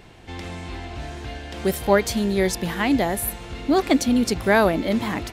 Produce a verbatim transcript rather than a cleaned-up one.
With fourteen years behind us, we'll continue to grow and impact